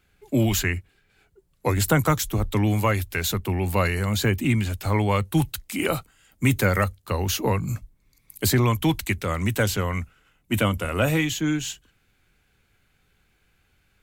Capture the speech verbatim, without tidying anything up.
uusi, oikeastaan kaksituhattaluvun vaihteessa tullut vaihe on se, että ihmiset haluaa tutkia, mitä rakkaus on. Ja silloin tutkitaan, mitä se on, mitä on tämä läheisyys,